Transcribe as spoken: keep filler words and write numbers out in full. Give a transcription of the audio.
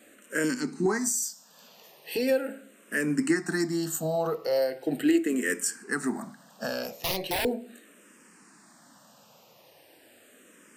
uh, a quiz here and get ready for uh, completing it, everyone. Uh, thank you.